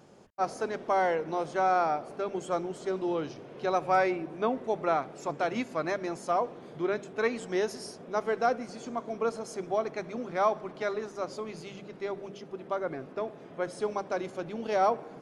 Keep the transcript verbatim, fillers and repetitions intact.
A Sanepar, nós já estamos anunciando hoje que ela vai não cobrar sua tarifa, né, mensal durante três meses. Na verdade, existe uma cobrança simbólica de um real, porque a legislação exige que tenha algum tipo de pagamento. Então, vai ser uma tarifa de um real